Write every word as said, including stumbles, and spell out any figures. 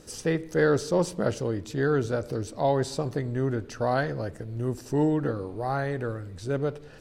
State Fair is so special each year is that there's always something new to try, like a new food or a ride or an exhibit.